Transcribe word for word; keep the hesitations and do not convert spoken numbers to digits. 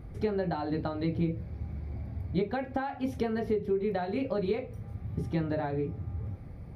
इसके अंदर डाल देता हूँ। देखिए ये कट था, इसके अंदर से चूड़ी डाली और ये इसके अंदर आ गई।